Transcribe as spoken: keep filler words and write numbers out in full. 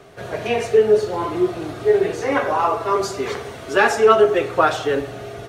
I can't spin this while I'm moving. Get an example how it comes to. Because that's the other big question.